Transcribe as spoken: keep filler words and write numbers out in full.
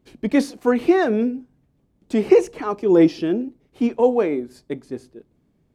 Because for him, to his calculation, he always existed.